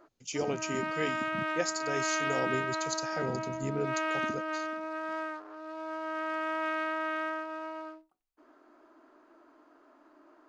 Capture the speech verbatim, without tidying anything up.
Geology agree. Yesterday's tsunami was just a herald of the imminent apocalypse.